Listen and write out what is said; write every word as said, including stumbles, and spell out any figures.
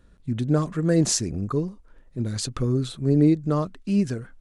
You did not remain single, and I suppose we need not either.